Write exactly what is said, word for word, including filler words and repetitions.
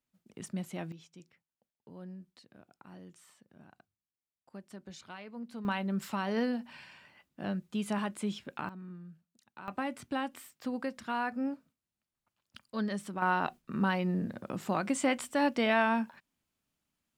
ist mir sehr wichtig. Und äh, als äh, kurze Beschreibung zu meinem Fall, äh, dieser hat sich am Arbeitsplatz zugetragen und es war mein Vorgesetzter, der